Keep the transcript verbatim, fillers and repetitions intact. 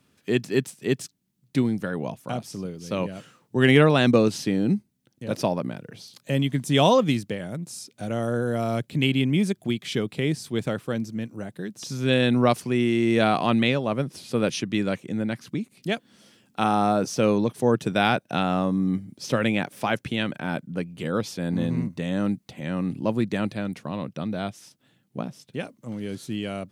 It's it's it's doing very well for Absolutely, us. Absolutely. So yep. we're gonna get our Lambos soon. Yep. That's all that matters. And you can see all of these bands at our uh, Canadian Music Week showcase with our friends Mint Records. This is in roughly uh, on May eleventh, so that should be like in the next week. Yep. Uh, so look forward to that. Um, starting at five p.m. at the Garrison mm. in downtown, lovely downtown Toronto, Dundas West. Yep. And we'll see uh,